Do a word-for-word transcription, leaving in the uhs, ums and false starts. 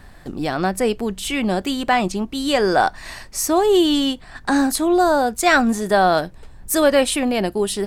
怎么样？那这一部剧呢，第一班已经毕业了，所以呃，除了这样子的自卫队训练的故事，